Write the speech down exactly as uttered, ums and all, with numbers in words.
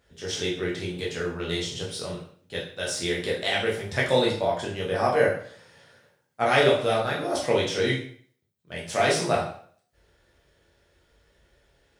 Get your sleep routine, get your relationships on, get this here, get everything, tick all these boxes and you'll be happier. And I looked at that and I go, that's probably true. I mean, try some of that.